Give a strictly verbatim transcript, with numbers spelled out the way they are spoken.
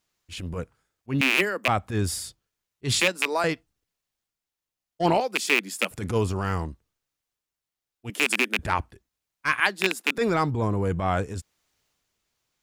But when you hear about this, it sheds a light on all the shady stuff that goes around when kids are getting adopted. I, I just, the thing that I'm blown away by is